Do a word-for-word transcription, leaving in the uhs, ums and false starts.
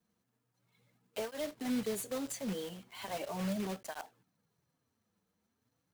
It would have been visible to me had I only looked up.